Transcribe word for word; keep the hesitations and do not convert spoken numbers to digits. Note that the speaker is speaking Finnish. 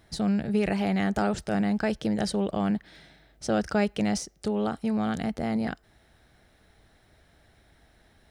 sun virheineen ja taustoineen, kaikki mitä sul on. Sä voit kaikkines tulla Jumalan eteen ja